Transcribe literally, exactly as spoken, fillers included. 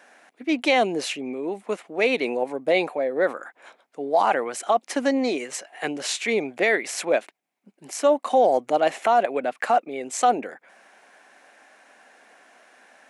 We began this remove with wading over Banquay River. The water was up to the knees, and the stream very swift, and so cold that I thought it would have cut me in sunder.